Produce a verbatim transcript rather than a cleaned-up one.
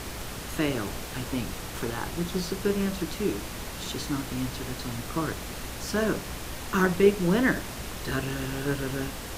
fail, I think, for that, which is a good answer too. It's just not the answer that's on the card. So, our big winner, da, da, da, da, da, da,